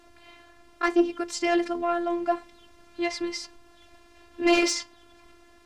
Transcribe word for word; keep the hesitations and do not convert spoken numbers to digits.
I think you could stay a little while longer. Yes, miss. Miss.